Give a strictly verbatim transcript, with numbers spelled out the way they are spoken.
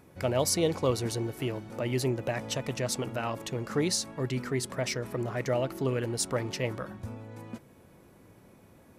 on L C N closers in the field by using the back check adjustment valve to increase or decrease pressure from the hydraulic fluid in the spring chamber.